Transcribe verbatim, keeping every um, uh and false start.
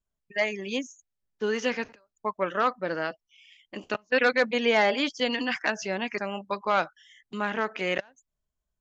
playlist, tú dices que te gusta un poco el rock, ¿verdad? Entonces creo que Billie Eilish tiene unas canciones que son un poco ah, más rockeras